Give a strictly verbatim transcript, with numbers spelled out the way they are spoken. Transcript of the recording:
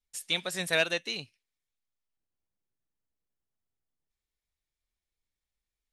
Tiempo sin saber de ti.